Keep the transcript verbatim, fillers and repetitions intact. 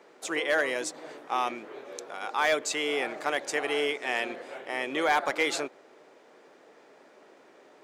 Three areas, um, uh, I O T and connectivity and, and new applications.